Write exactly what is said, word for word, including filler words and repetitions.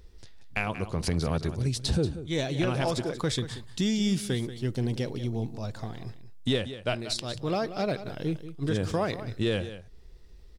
outlook on things that I do. Well, he's two. Yeah, you have to ask that question. Do you think you're going to get what you want by crying? Yeah. That, and it's like, well, I, I don't know. I'm just yeah. crying. Yeah.